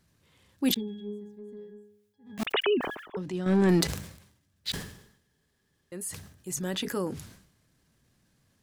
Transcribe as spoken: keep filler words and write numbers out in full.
which of the island is magical.